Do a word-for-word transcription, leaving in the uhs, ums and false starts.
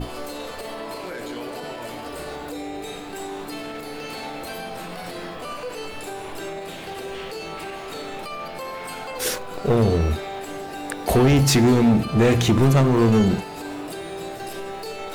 어, 거의 지금 내 기분상으로는